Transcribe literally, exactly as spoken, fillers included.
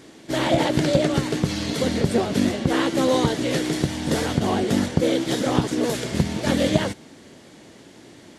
Я пиво, подключенный на колодец, все равно я пить не брошу, даже я